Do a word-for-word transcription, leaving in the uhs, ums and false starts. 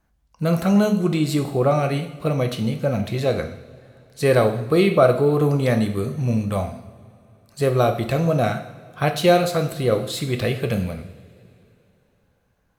नोंथांनो गुदि जिउखौरांआरि फोरमायथिनि गोनांथि जागोन, जेराव बै बारग' रौनियानिबो मुं दं, जेब्ला बिथांमोना हाथियार सान्थ्रियाव सिबिथाय होदोंमोन।